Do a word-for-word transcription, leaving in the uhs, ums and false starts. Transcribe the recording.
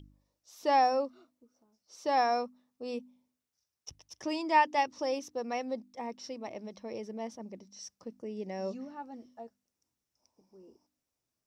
So, so we cleaned out that place, but my actually my inventory is a mess. I'm gonna just quickly, you know. You have an. Uh, wait.